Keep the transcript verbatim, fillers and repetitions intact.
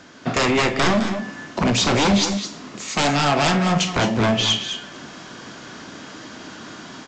Matèria que, com s'ha vist, fa anar avant els pobles.